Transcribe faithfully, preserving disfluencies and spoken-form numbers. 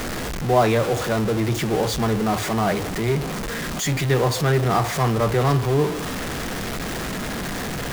Bu aya oxuyanda dedi ki bu Osman ibn Affana aittir. Çünkü de Osman ibn Affan radiyallahu anh